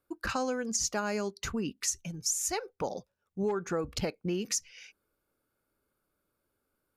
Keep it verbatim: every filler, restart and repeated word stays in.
color and style tweaks and simple wardrobe techniques